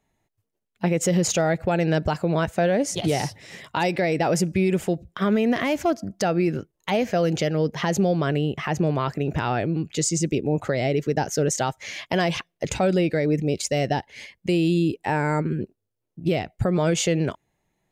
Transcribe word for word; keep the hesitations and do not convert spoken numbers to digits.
Like it's a historic one in the black and white photos. Yes. Yeah, I agree. That was a beautiful, I mean, the A F L W, A F L in general has more money, has more marketing power and just is a bit more creative with that sort of stuff. And I, I totally agree with Mitch there that the, um, yeah, promotion